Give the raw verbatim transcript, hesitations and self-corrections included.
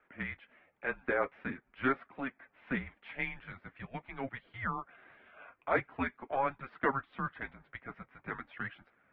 page, and that's it. Just click Save Changes. If you're looking over here, I click on Discovered Search Engines because it's a demonstration.